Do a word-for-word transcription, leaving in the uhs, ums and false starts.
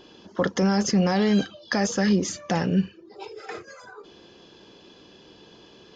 Deporte nacional en Kazajistán.